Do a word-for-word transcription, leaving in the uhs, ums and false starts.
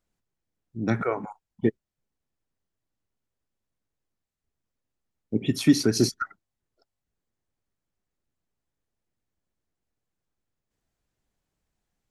D'accord. Ok. Le pied de Suisse, ouais, c'est ça.